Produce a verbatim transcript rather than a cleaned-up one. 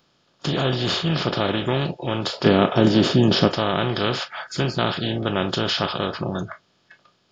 Die Aljechin-Verteidigung und der Aljechinschatter Angriff sind nach ihm benannte Schacheröffnungen.